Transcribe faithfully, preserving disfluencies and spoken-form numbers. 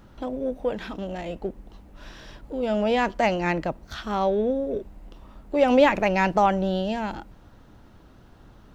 แล้วกูควรทำไงกูกูยังไม่อยากแต่งงานกับเขากูยังไม่อยากแต่งงานตอนนี้อ่ะ